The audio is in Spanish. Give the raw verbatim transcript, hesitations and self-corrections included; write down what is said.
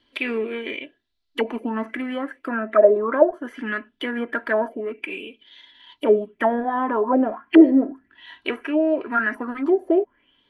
que, de que si no escribías como para libros, o si no te había tocado así de que editar, o bueno, es que, bueno, según yo sé,